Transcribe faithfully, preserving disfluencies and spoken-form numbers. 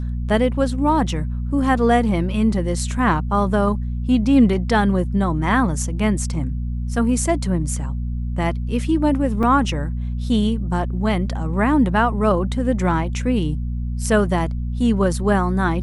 that it was Roger who had led him into this trap, although he deemed it done with no malice against him. So he said to himself that if he went with Roger, he but went a roundabout road to the dry tree, so that he was well nigh